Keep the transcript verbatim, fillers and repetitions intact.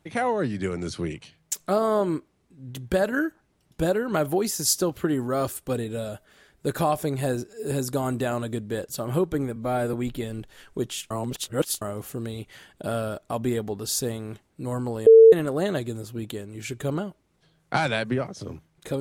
Like, how are you doing this week? Um, better, better. My voice is still pretty rough, but it uh, the coughing has has gone down a good bit. So I'm hoping that by the weekend, which almost tomorrow for me, uh, I'll be able to sing normally. In Atlanta again this weekend. You should come out. Ah, that'd be awesome.